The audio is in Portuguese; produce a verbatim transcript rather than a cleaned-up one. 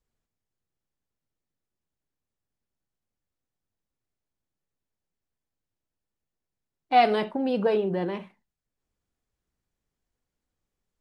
É, não é comigo ainda, né?